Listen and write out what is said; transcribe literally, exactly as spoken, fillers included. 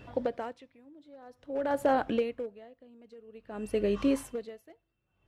आपको बता चुकी हूँ, मुझे आज थोड़ा सा लेट हो गया है, कहीं मैं ज़रूरी काम से गई थी इस वजह से।